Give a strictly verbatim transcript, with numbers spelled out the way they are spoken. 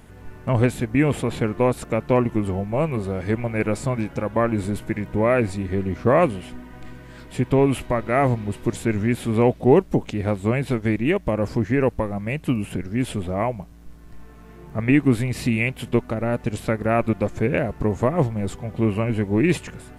Não recebiam os sacerdotes católicos romanos a remuneração de trabalhos espirituais e religiosos? Se todos pagávamos por serviços ao corpo, que razões haveria para fugir ao pagamento dos serviços à alma? Amigos inscientes do caráter sagrado da fé aprovavam minhas conclusões egoísticas.